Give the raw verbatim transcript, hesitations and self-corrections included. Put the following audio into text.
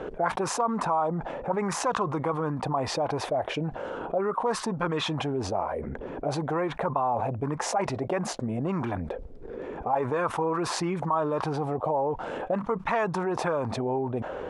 After some time, having settled the government to my satisfaction, I requested permission to resign, as a great cabal had been excited against me in England. I therefore received my letters of recall and prepared to return to Old England.